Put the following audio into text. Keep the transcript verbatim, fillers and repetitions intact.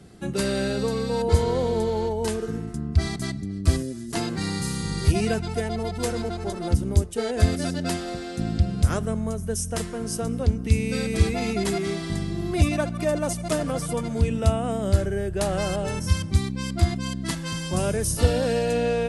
de dolor. Mira que no duermo por las noches, nada más de estar pensando en ti. Mira que las penas son muy largas, parece